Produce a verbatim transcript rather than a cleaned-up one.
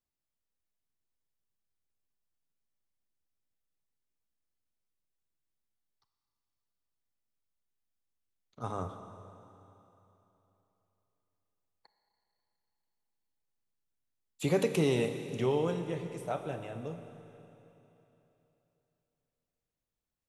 Ajá. Fíjate que yo el viaje que estaba planeando,